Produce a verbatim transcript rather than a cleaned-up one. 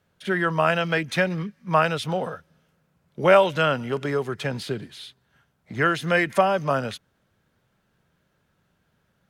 So your mina made ten minas more. Well done, you'll be over ten cities. Yours made five minas.